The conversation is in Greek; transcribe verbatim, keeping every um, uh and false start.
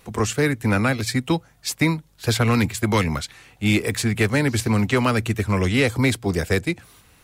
που προσφέρει την ανάλυση του στην Θεσσαλονίκη, στην πόλη μας. Η εξειδικευμένη επιστημονική ομάδα και η τεχνολογία εχμής που διαθέτει